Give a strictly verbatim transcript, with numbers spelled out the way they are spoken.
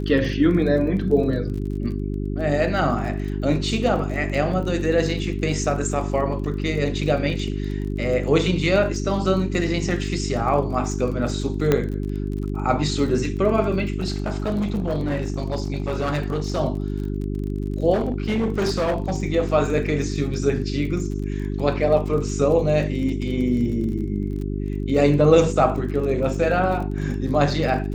que é filme, né? Muito bom mesmo. É, não, é, antiga, é, é uma doideira a gente pensar dessa forma, porque antigamente, é, hoje em dia estão usando inteligência artificial, umas câmeras super absurdas, e provavelmente por isso que tá ficando muito bom, né? Eles estão conseguindo fazer uma reprodução. Como que o pessoal conseguia fazer aqueles filmes antigos com aquela produção, né? E, e, e ainda lançar, porque o negócio era... Imagina,